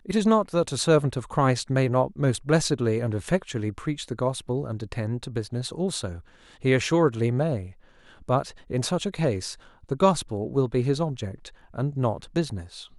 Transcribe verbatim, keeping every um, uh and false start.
It is not that a servant of Christ may not most blessedly and effectually preach the gospel and attend to business also. He assuredly may. But in such a case, the gospel will be his object, and not business.